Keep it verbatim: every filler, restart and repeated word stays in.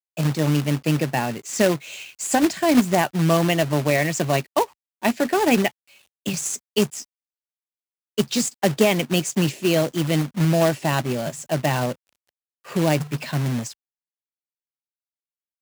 and don't even think about it. So sometimes that moment of awareness of like, oh, I forgot. I know. It's, it's, it just, again, it makes me feel even more fabulous about who I've become in this